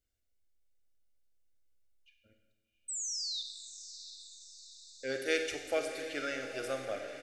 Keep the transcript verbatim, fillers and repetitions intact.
Evet evet, çok fazla Türkiye'den yazan var.